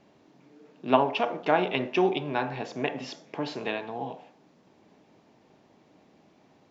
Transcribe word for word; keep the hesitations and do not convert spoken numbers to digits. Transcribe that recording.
Lau Chiap Khai and Zhou Ying NAN has Met This Person that I know of